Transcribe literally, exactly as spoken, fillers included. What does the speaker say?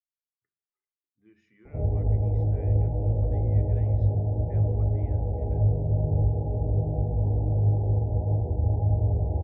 De sjueren makke ynsteigingen over de eargrens en om it ear hinne.